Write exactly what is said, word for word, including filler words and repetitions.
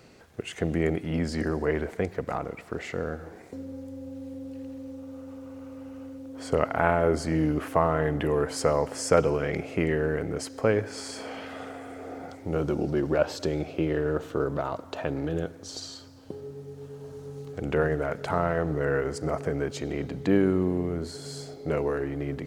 which can be an easier way to think about it for sure. So as you find yourself settling here in this place, know that we'll be resting here for about ten minutes. And during that time, there is nothing that you need to do, there's nowhere you need to